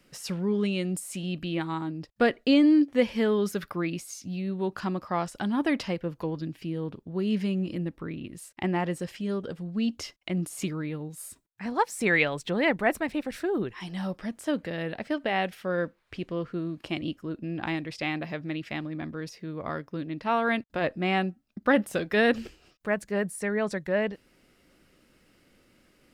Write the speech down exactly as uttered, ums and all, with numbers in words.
cerulean sea beyond. But in the hills of Greece, you will come across another type of golden field waving in the breeze, and that is a field of wheat and cereals. I love cereals, Julia. Bread's my favorite food. I know, bread's so good. I feel bad for people who can't eat gluten. I understand. I have many family members who are gluten intolerant, but man, bread's so good. Bread's good. Cereals are good.